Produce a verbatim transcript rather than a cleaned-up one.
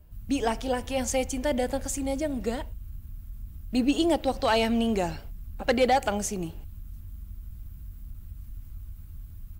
Bi, laki-laki yang saya cinta datang ke sini aja enggak. Bibi ingat waktu ayah meninggal. Apa dia datang ke sini?